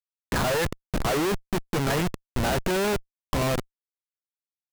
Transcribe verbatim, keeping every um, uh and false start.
highest highest tonight matter or